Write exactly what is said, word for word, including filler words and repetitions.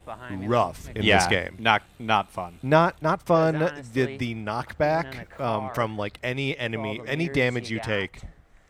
rough in yeah, this game. Not not fun. Not not fun. Honestly, the the knockback um, from like any enemy, any damage you take